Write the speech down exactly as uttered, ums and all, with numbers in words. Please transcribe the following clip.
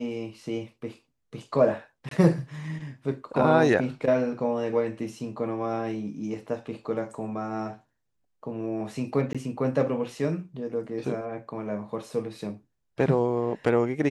Eh, sí, pis- piscola. Pues Ah, como ya. fiscal como de cuarenta y cinco nomás y, y estas piscolas como más, como cincuenta y cincuenta proporción, yo creo que Sí. esa es como la mejor solución. Pero, pero ¿qué